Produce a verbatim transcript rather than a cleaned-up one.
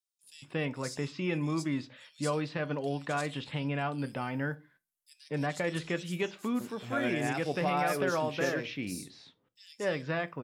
think. Like they see in movies, you always have an old guy just hanging out in the diner, and that guy just gets he gets food for free, and he gets to hang out there all day. Cheese. Yeah, exactly.